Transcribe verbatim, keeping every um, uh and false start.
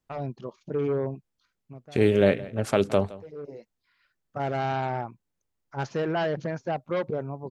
adentro frío, no te Sí, dan le, le faltó. bastante para hacer la defensa propia, ¿no?